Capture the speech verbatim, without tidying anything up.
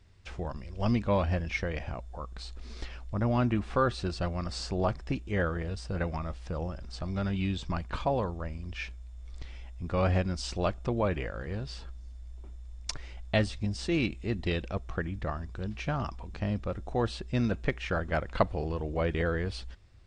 for me. Let me go ahead and show you how it works. What I want to do first is I want to select the areas that I want to fill in. So I'm going to use my color range and go ahead and select the white areas. As you can see, it did a pretty darn good job, okay? But of course in the picture I got a couple of little white areas.